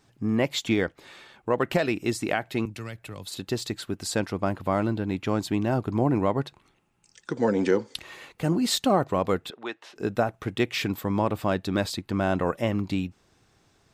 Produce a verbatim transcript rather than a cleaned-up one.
next year. Robert Kelly is the Acting Director of Statistics with the Central Bank of Ireland, and he joins me now. Good morning, Robert. Good morning, Joe. Can we start, Robert, with that prediction for modified domestic demand, or M D